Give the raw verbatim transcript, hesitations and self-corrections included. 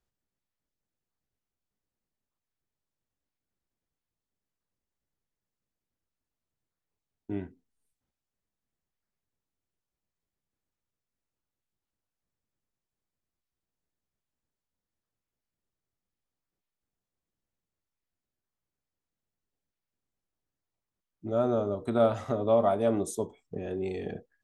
مم. لا، انا لو كده ادور عليها من الصبح يعني.